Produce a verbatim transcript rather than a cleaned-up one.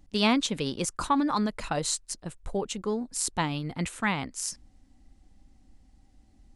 The anchovy is common on the coasts of Portugal, Spain, and France.